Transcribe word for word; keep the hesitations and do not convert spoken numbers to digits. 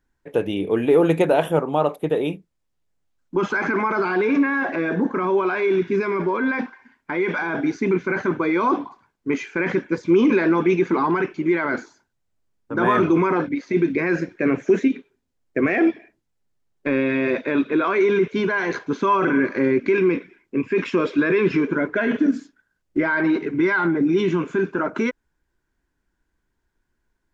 الحته دي قول لي قول لي كده اخر مرض كده ايه؟ بص، اخر مرض علينا آه، بكره هو الاي ال تي زي ما بقول لك. هيبقى بيصيب الفراخ البياض، مش فراخ التسمين، لانه بيجي في الاعمار الكبيره بس. ده برضو تمام. مرض بيصيب الجهاز التنفسي. تمام. الاي ال تي ده اختصار آه، كلمه انفكشوس لارينجيو تراكايتس، يعني بيعمل ليجون في التراكية.